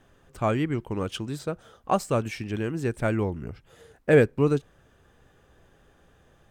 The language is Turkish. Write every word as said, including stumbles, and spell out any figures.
tarihi bir konu açıldıysa asla düşüncelerimiz yeterli olmuyor. Evet, burada